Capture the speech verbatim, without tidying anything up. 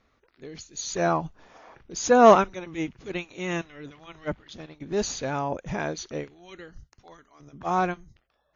There's the cell. The cell I'm going to be putting in, or the one representing this cell, has a water port on the bottom